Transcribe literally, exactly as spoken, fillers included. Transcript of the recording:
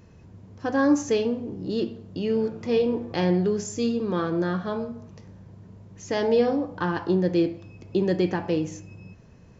Pritam Singh Ip Yiu Tung and Lucy Ratnammah Samuel are in the in the database